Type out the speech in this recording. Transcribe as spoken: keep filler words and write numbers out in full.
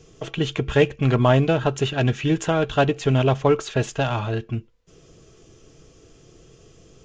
In der landschaftlich geprägten Gemeinde hat sich eine Vielzahl traditioneller Volksfeste erhalten.